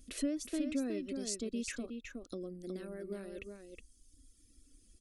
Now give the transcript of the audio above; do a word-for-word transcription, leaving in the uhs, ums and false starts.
First they First drove they at a steady trot, trot along the narrow, narrow road. road.